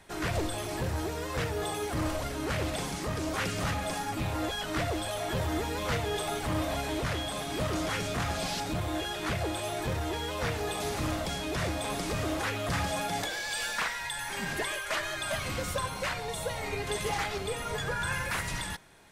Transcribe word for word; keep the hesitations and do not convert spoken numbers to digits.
Something to say the day you burst.